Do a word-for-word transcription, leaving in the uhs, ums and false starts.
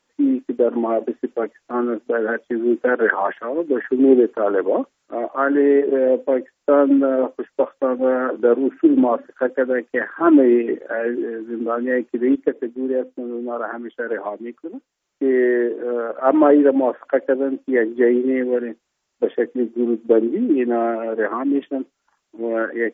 که در محبس پاکستان است باید هرچی زودتر رها شود به شمول طالبان. علی پاکستان خوشبختانه در اصول موافقه کرده که همه زندانیایی که در این کتگوری هستند اونا را همیشه رها میکنه که اما این را موافقه کردن که یک جایینه ولی به شکل گروه بندی اینا رها میشن و یک